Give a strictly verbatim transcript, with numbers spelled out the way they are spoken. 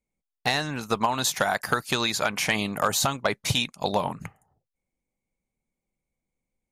and the bonus track Hercules Unchained are sung by Pete alone.